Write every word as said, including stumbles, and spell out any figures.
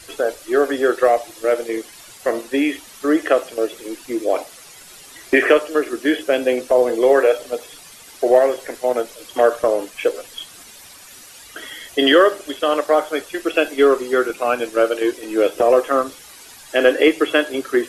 percent year-over-year drop in revenue from these three customers in Q one. These customers reduced spending following lowered estimates for wireless components and smartphone shipments. In Europe, we saw an approximately two percent year-over-year decline in revenue in U S dollar terms and an eight percent increase